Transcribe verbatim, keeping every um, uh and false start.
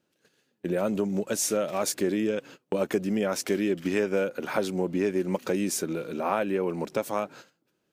اللي عندهم مؤسسة عسكرية وأكاديمية عسكرية بهذا الحجم وبهذه المقاييس العالية والمرتفعة